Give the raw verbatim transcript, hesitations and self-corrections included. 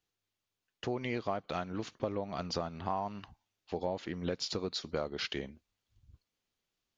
Toni reibt einen Luftballon an seinen Haaren, worauf ihm letztere zu Berge stehen.